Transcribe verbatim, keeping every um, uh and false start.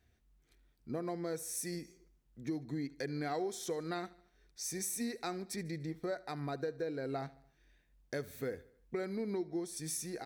Nɔnɔme si dzogoe eneawo sɔ na sisi aŋutiɖiɖi ƒe amadede le la, eve kple nunogo sisi